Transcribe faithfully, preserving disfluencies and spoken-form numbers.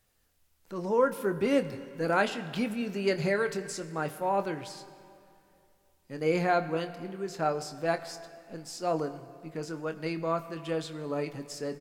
The Lord forbid that I should give you the inheritance of my fathers." And Ahab went into his house vexed and sullen because of what Naboth the Jezreelite had said